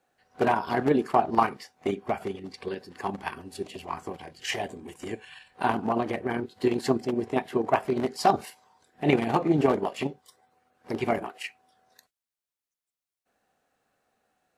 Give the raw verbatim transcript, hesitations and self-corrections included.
But I, I really quite liked the graphene intercalated compounds, which is why I thought I'd share them with you um, while I get round to doing something with the actual graphene itself. Anyway, I hope you enjoyed watching. Thank you very much.